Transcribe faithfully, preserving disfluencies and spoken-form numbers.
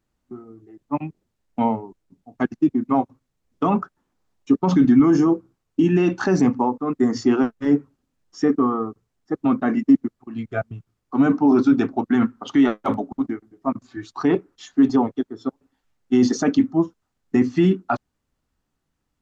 euh, les hommes en, en qualité de nombre. Donc, je pense que de nos jours, il est très important d'insérer cette, euh, cette mentalité de polygamie, quand même pour résoudre des problèmes, parce qu'il y a beaucoup de, de femmes frustrées, je peux dire en quelque sorte, et c'est ça qui pousse les filles à